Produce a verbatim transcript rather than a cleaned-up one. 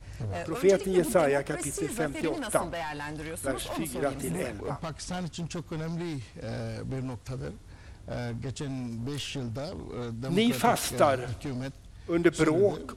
Profeten Jesaja kapitel femtioåtta, vers fyra till elva. Pakistan için çok önemli bir noktadır. Geçen beş yılda Ni fastar under bråk